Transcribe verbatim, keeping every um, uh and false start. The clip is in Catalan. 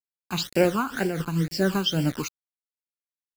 Es troba a la urbanitzada Zona Costanera.